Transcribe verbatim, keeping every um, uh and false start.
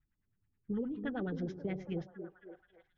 L'única de les espècies.